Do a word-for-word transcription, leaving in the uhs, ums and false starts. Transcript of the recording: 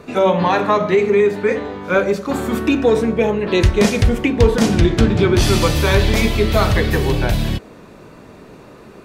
Mark आप देख रहे हैं इस पे, इसको फिफ्टी परसेंट पे हमने टेस्ट किया कि फिफ्टी परसेंट लिक्विड जब इसमें बचता है तो ये कितना इफेक्टिव होता है।